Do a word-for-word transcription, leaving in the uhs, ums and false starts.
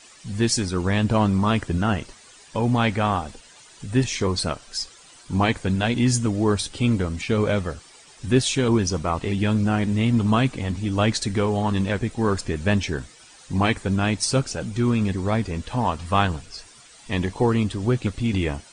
This is a rant on Mike the Knight. Oh my god. This show sucks. Mike the Knight is the worst Kingdom show ever. This show is about a young knight named Mike and he likes to go on an epic worst adventure. Mike the Knight sucks at doing it right and taught violence. And according to Wikipedia,